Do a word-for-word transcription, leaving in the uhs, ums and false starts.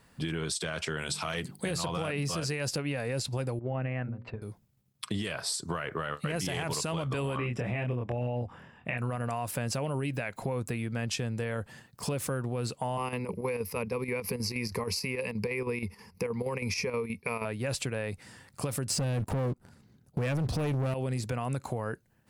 due to his stature and his height. He has and all to play. That, he says he has to. Yeah, he has to play the one and the two. Yes, right, right. right. He has Be to have to some ability to handle the ball and run an offense. I want to read that quote that you mentioned there. Clifford was on with uh, W F N Z's Garcia and Bailey, their morning show uh, yesterday. Clifford said, quote, "We haven't played well when he's been on the court.